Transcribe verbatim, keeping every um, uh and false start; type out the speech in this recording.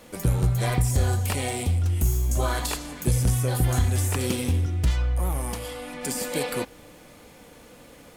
But though that's okay, watch, this is so fun to see. Oh, despicable.